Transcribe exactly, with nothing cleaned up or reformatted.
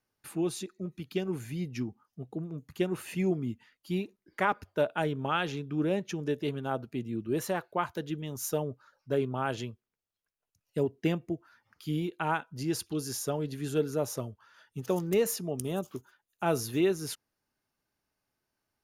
fosse um pequeno vídeo, um, um pequeno filme que capta a imagem durante um determinado período. Essa é a quarta dimensão da imagem, é o tempo que há de exposição e de visualização. Então, nesse momento, às vezes,